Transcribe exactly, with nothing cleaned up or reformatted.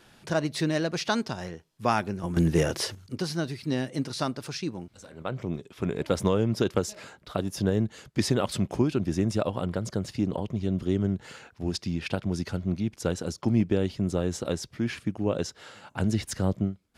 traditioneller Bestandteil wahrgenommen wird. Und das ist natürlich eine interessante Verschiebung. Also eine Wandlung von etwas Neuem zu etwas Traditionellen bis hin auch zum Kult. Und wir sehen es ja auch an ganz, ganz vielen Orten hier in Bremen, wo es die Stadtmusikanten gibt, sei es als Gummibärchen, sei es als Plüschfigur, als Ansichtskarten.